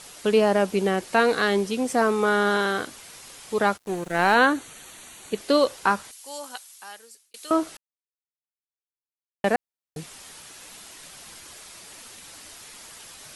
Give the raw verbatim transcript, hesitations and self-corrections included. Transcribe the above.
pelihara binatang, anjing sama kura-kura, itu aku harus itu